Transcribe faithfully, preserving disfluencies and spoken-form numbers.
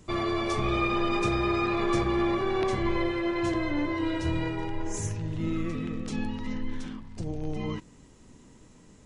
След